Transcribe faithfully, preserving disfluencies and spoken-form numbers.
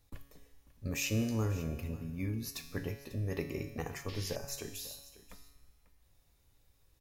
Machine learning can be used to predict and mitigate natural disasters.